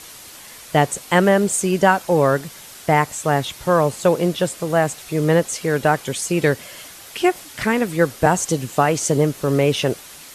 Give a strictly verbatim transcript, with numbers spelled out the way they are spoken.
That's mmc.org backslash pearl. So in just the last few minutes here, Doctor Cedar, give kind of your best advice and information